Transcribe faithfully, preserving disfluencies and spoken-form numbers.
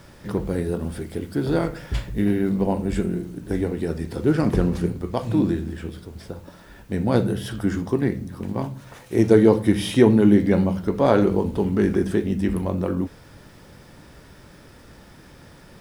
Les copains, ils en ont fait quelques-uns. Et bon, je, d'ailleurs, il y a des tas de gens qui en ont fait un peu partout, des, des choses comme ça. Mais moi, ce que je connais, comment, et d'ailleurs que si on ne les marque pas, elles vont tomber définitivement dans l'oubli.